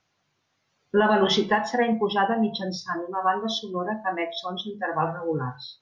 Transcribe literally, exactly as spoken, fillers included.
La velocitat serà imposada mitjançant una banda sonora que emet sons a intervals regulars.